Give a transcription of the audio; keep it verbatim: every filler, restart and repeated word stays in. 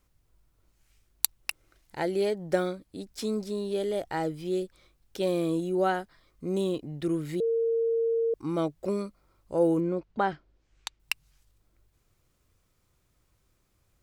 Alié dan ichinjin yɛlɛ avie kɛn yiwa ni druvi makun onukpa.